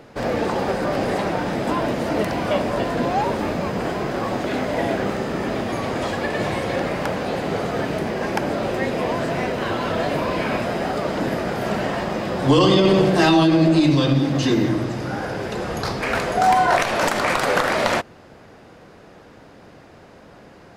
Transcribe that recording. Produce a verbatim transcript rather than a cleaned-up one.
William Allen Elin, Junior